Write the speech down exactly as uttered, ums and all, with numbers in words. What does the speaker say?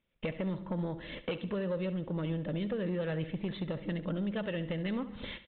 que hacemos como equipo de gobierno y como ayuntamiento debido a la difícil situación económica, pero entendemos